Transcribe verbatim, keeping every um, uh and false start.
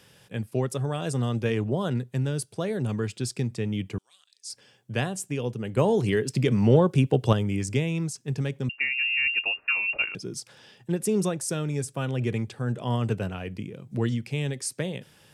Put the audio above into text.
and Forza Horizon on day one, and those player numbers just continued to rise. That's the ultimate goal here, is to get more people playing these games and to make them... And it seems like Sony is finally getting turned on to that idea, where you can expand.